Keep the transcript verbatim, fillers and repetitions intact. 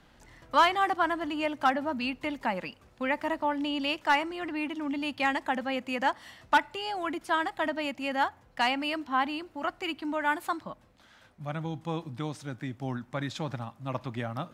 വയനാട് പനവല്ലിയിൽ കടുവ വീട്ടിൽ കയറി. പുഴക്കര കോളനിയിലെ കയമയുടെ വീടിനുള്ളിലേക്കാണ് കടുവ എത്തിയത്. പട്ടിയെ ഓടിച്ചാണ് കടുവ എത്തിയത്. കയമയും ഭാര്യയും പുറത്തിരിക്കുമ്പോഴാണ് സംഭവം. വനവകുപ്പ് ഉദ്യോഗസ്ഥരെത്തി ഇപ്പോൾ പരിശോധന നടത്തുകയാണ്.